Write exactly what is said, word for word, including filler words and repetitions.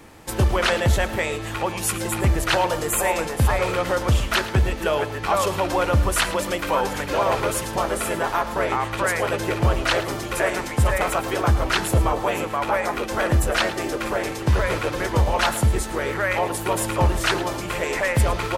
The women and champagne, all you see is niggas ballin' insane. I don't know her, but she drippin' it low. I'll show her what a pussy was made for. Lord have mercy upon a sinner, I pray. Just wanna get money every day. Sometimes I feel like I'm losing my way, like I'm the predator and they the prey. Look in the mirror, all I see is gray. All this flossy, all this shit when we hate. Tell me what